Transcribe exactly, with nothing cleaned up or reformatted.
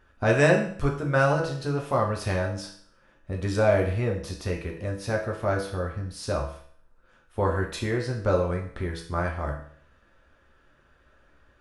I then put the mallet into the farmer's hands, and desired him to take it and sacrifice her himself, for her tears and bellowing pierced my heart.